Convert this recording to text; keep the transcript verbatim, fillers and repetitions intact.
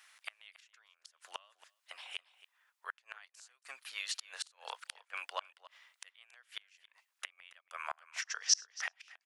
and the extremes of love and hate were tonight so confused in the soul of Kip and Blood that in their fusion they made up a monstrous passion.